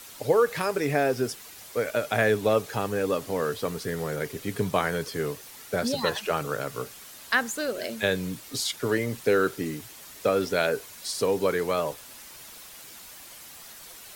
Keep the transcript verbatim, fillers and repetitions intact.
horror comedy has this. I love comedy, I love horror, so I'm the same way. Like if you combine the two, that's yeah. the best genre ever. Absolutely. And Scream Therapy does that so bloody well.